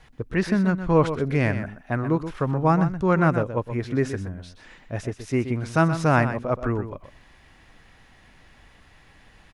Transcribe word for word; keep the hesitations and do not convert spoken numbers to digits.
The prisoner paused again and looked from one to another of his listeners, as if seeking some sign of approval.